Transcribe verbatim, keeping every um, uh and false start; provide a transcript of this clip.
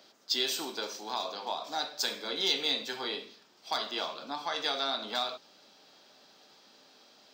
结束的符号的话，那整个页面就会坏掉了。那坏掉当然你要